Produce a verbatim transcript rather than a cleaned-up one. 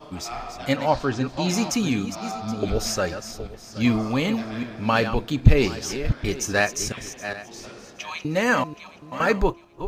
and offers an easy-to-use mobile site. You win, MyBookie pays. It's that simple. Join now. MyBookie.